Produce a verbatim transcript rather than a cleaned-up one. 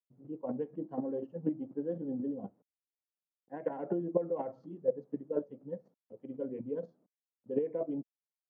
the convective thermal resistance which decreases with increasing R two. At R two is equal to R C, that is critical thickness or critical radius, the rate of